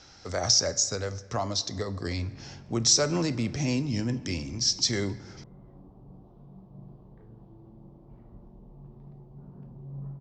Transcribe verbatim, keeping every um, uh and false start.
of assets that have promised to go green would suddenly be paying human beings to